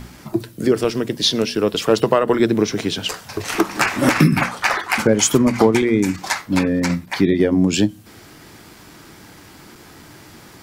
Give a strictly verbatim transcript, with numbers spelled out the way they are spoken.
διορθώσουμε και τις συνοσυρότητες. Ευχαριστώ πάρα πολύ για την προσοχή σας. Ευχαριστούμε πολύ, ε, κύριε Γιαμούζη.